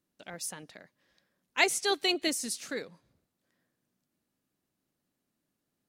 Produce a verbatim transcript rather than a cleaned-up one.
our center. I still think this is true.